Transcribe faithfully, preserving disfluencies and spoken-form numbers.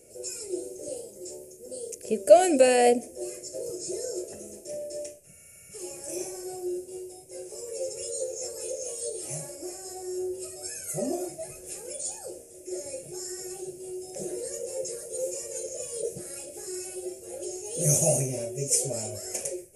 Keep going, bud. Come on. Oh yeah, big smile.